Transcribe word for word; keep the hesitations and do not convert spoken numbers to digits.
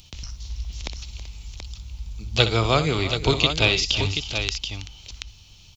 Договаривай по-китайски.